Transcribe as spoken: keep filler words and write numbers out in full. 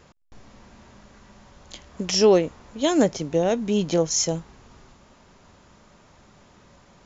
джой я на тебя обиделся